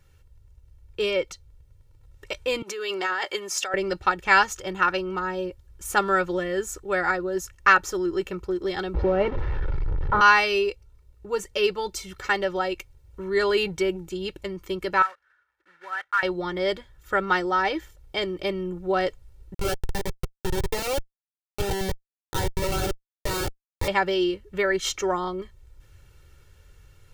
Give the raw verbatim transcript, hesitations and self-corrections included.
it, in doing that, in starting the podcast and having my summer of Liz, where I was absolutely completely unemployed, I was able to kind of like really dig deep and think about what I wanted from my life and, and what and I realized that I have a very strong